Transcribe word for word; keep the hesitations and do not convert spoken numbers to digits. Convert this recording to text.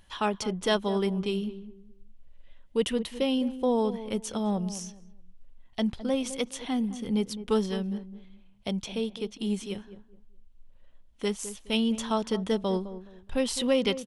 hearted devil in thee, which would fain fold its arms, and place its hand in its bosom, and take it easier. This faint-hearted devil persuaded